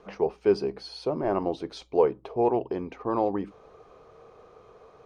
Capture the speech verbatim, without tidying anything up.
In actual physics, some animals exploit total internal reflection